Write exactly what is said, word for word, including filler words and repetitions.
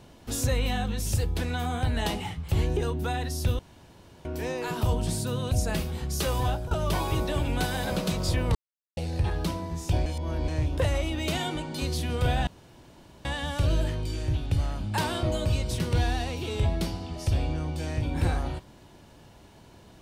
Say I've been sipping all night. Your body so I hold you so tight. So I hope you don't mind. I'ma get you right. Baby, I'ma get you right. I'm gonna get you right.